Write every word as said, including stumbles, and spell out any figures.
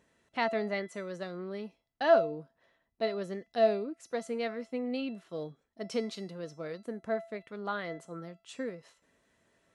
Catherine's answer was only, "Oh," but it was an "oh" expressing everything needful, attention to his words and perfect reliance on their truth.